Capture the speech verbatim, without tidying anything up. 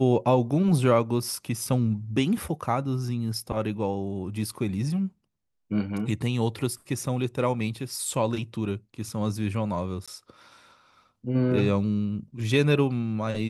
Tipo, alguns jogos que são bem focados em história, igual o Disco Elysium, e Uhum. tem outros que são literalmente só leitura, que são as visual novels. É Hum, um gênero mais